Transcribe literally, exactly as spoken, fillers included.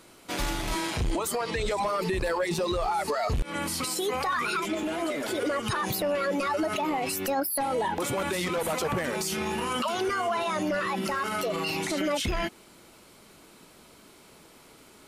What's one thing your mom did that raised your little eyebrow? She thought having me would keep my pops around. Now look at her, still solo. What's one thing you know about your parents? Ain't no way I'm not adopted, because my parents...